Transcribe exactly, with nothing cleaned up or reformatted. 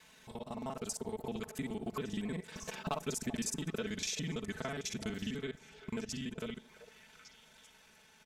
аматорського колективу України, авторські пісні та вірші, надихаючи до віри, надії та